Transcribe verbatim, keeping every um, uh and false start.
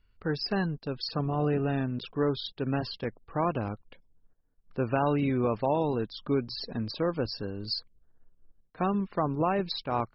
percent of Somaliland's gross domestic product, the value of all its goods and services, come from livestock